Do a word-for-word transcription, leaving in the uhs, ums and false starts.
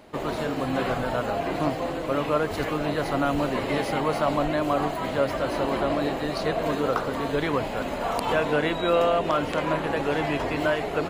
Cell बंद करण्यात आला। खरोखरच चतुर्थीच्या सणामध्ये जे सर्वसामान्य माणूस जे असतात, सर्वसामान्य जे शेतमजूर असतात, जे गरीब असतात, त्या गरीब माणसांना की त्या गरीब व्यक्तींना एक कमी